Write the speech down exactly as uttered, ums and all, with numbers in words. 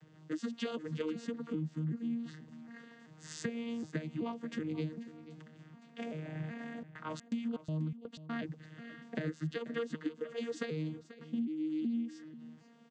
This is Joe from Joey's Superfood Food Reviews, saying thank you all for tuning in, and I'll see you on the flip side. And this is Joe from Joey's Superfood Reviews saying peace.